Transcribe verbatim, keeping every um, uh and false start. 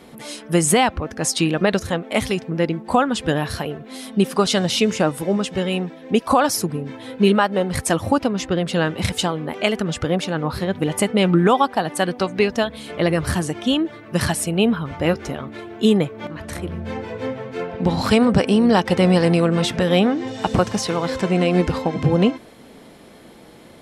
וזה הפודקאסט שילמד אתכם איך להתמודד עם כל משברי החיים. נפגוש אנשים שעברו משברים מכל הסוגים. נלמד מהם איך צלחו את המשברים שלהם, איך אפשר לנהל את המשברים שלנו אחרת ולצאת מהם לא רק על הצד הטוב ביותר, אלא גם חזקים וחסינים הרבה יותר. הנה, מתחילים. ברוכים הבאים לאקדמיה לניהול משברים, הפודקאסט של עורכת הדין נעימי בכור ברוני.